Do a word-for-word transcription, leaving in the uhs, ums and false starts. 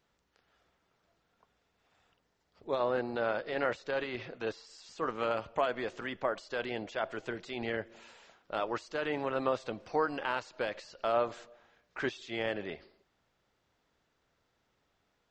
Well, in uh, in our study, this sort of a, probably be a three-part study in chapter thirteen here. Uh, we're studying one of the most important aspects of Christianity.